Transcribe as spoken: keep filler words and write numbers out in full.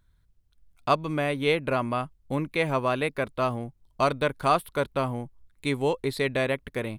ਅਬ ਮੈਂ ਯਹ ਡਰਾਮਾ ਉਨਕੇ ਹਵਾਲੇ ਕਰਤਾ ਹੂੰ ਔਰ ਦਰਖਾਸਤ ਕਰਤਾ ਹੂੰ ਕਿ ਵੁਹ ਇਸੇ ਡਾਇਰੈਕਟ ਕरें.